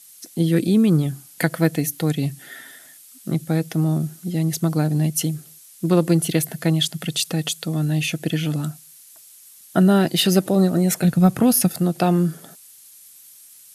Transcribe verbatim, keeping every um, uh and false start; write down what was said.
её имени, как в этой истории, и поэтому я не смогла её найти. Было бы интересно, конечно, прочитать, что она ещё пережила. Она ещё заполнила несколько вопросов, но там